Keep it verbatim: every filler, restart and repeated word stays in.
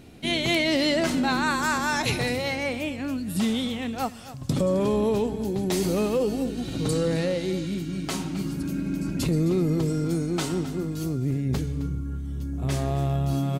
In my hands in a total praise to you. Uh,